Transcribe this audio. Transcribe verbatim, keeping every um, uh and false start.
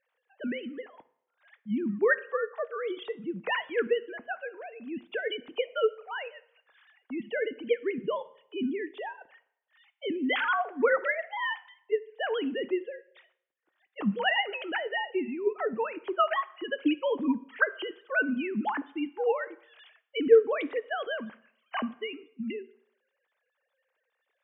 You worked for a corporation, you got your business up and running, you started to get those clients, you started to get results in your job. And now, where we're at is selling the dessert. And what I mean by that is you are going to go back to the people who purchased from you once before, and you're going to sell them something new.